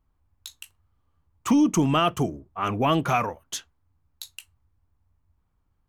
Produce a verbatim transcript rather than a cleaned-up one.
Two tomato and one carrot.